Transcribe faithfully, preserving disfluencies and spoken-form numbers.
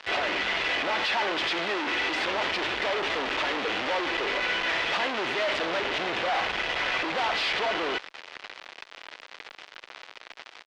pain. My challenge to you is to not just go through pain, but grow through it. Pain is there to make you better. Without struggle,